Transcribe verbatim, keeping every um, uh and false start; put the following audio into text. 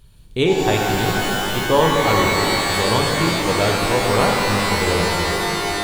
এই ঠাইখিনি শীতল আৰু জ্বলনশীল পদাৰ্থৰ পৰা মুক্ত হ'ব লাগে।